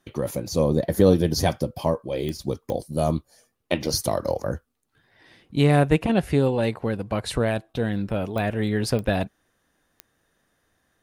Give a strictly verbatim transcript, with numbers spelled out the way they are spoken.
Griffin. So I feel like they just have to part ways with both of them and just start over. Yeah, they kind of feel like where the Bucks were at during the latter years of that